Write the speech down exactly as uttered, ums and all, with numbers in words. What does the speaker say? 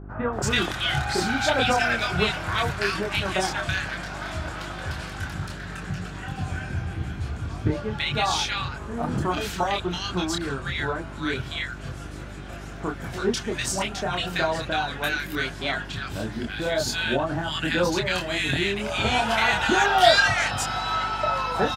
still loose. So he's got to go in without a listener back. Biggest, Biggest shot of Frank Marvin's career, career right, right here. For this twenty thousand dollar bag right here. Right here Jeff. As you said, one has to go in, and he cannot do it!